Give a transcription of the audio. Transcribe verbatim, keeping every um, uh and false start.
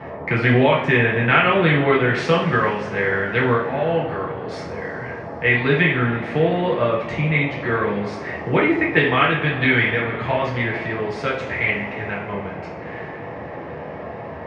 Because we walked in, and not only were there some girls there, there were all girls there. A living room full of teenage girls. What do you think they might have been doing that would cause me to feel such panic in that moment?